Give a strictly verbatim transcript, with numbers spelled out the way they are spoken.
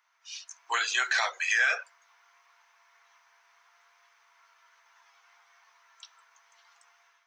Will you come here?